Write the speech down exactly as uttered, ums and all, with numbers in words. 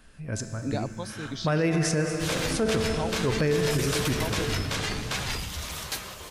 As it might be. My lady says, "Soto, your bailiff is a stupid."